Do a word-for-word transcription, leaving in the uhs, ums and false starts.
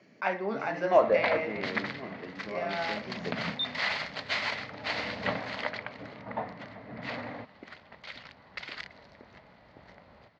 I don't It's, it's not that okay. understand. It's not that you don't Yeah, understand. It's it's that